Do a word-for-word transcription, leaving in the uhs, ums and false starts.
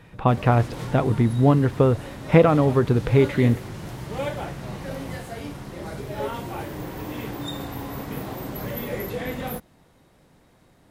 podcast, that would be wonderful. Head on over to the Patreon.